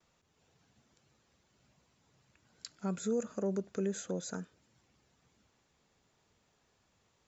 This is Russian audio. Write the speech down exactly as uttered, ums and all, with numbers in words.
обзор робот пылесоса